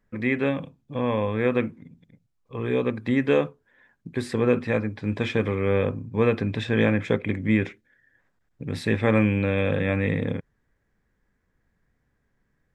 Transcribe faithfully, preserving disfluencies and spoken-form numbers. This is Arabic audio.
جديدة. اه رياضة رياضة جديدة لسه بدأت يعني تنتشر، بدأت تنتشر يعني بشكل كبير. بس هي فعلا آه، يعني